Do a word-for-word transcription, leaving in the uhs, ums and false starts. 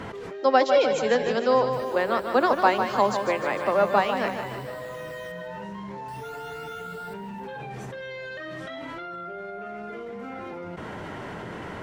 No, but actually in Sweden, even though we're not we're not buying house brand, right? But we're buying like